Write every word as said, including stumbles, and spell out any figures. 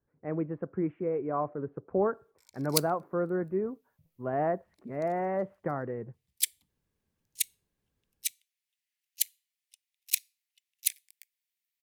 and we just appreciate y'all for the support. And then without further ado, let's get started.